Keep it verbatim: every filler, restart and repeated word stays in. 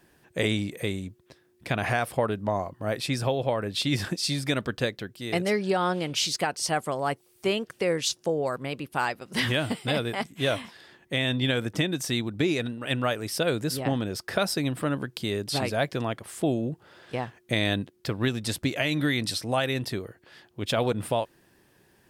a a kind of half-hearted mom, right? She's wholehearted. She's she's going to protect her kids. And they're young, and she's got several. I think there's four, maybe five of them. yeah, yeah, they, yeah. And, you know, the tendency would be, and, and rightly so, this yeah. woman is cussing in front of her kids. Right. She's acting like a fool. Yeah. And to really just be angry and just light into her, which I wouldn't fault.